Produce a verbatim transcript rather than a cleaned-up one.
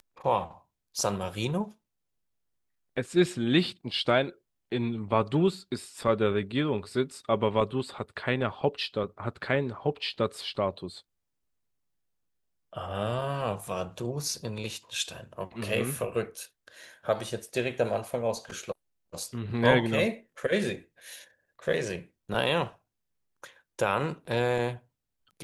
Boah, San Marino? Es ist Liechtenstein. In Vaduz ist zwar der Regierungssitz, aber Vaduz hat keine Hauptstadt, hat keinen Hauptstadtstatus. Ah, Vaduz in Liechtenstein. Okay, Mhm. verrückt. Habe ich jetzt direkt am Anfang ausgeschlossen. Mhm, ja, genau. Okay, crazy. Crazy. Naja, dann äh,